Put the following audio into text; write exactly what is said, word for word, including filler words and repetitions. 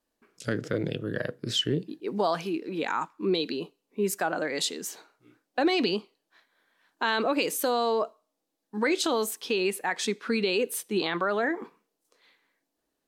Like the neighbor guy up the street? Well, he, yeah, maybe. He's got other issues. But maybe. Um, okay, so Rachel's case actually predates the Amber Alert.